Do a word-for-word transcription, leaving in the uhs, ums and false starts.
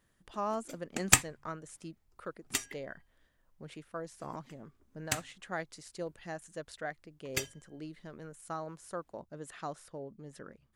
Pause of an instant on the steep, crooked stair when she first saw him, but now she tried to steal past his abstracted gaze and to leave him in the solemn circle of his household misery.